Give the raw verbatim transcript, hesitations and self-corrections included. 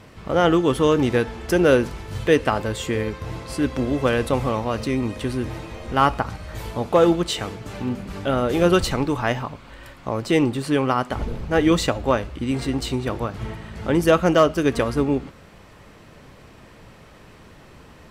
好，那如果说你的真的被打的血是补不回来的状况的话，建议你就是拉打哦，怪物不强，嗯呃，应该说强度还好哦，建议你就是用拉打的。那有小怪一定先清小怪啊，你只要看到这个角色目